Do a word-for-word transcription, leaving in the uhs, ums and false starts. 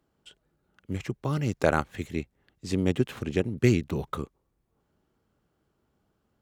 مےٚ چھ پانے تران فکر ز مےٚ دیت فرٛجن بیٚیہ دھوکہ۔